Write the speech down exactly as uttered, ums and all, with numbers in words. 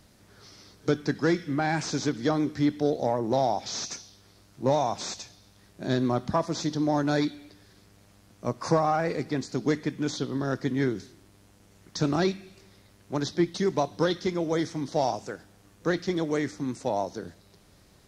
But the great masses of young people are lost. Lost. And my prophecy tomorrow night, a cry against the wickedness of American youth. Tonight, I want to speak to you about breaking away from Father. Breaking away from Father.